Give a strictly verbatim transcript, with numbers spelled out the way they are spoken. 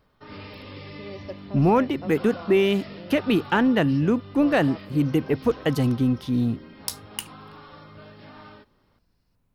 Modiɓɓe ɗuɗɓe keɓi andal luggungal hidde ɓe puɗɗa janginki.